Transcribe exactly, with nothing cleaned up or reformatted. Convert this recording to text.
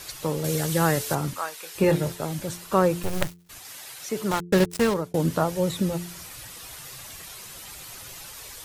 tolle ja jaetaan kaikille, kerrotaan tästä kaikille. Sitten mä ajattelin, että seurakuntaa voisi myös